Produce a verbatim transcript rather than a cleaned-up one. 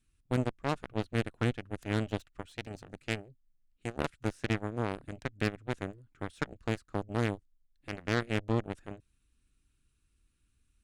When the prophet was made acquainted with the unjust proceedings of the king, he left the city of Ramah and took David with him to a certain place called Nob, and there he abode with him.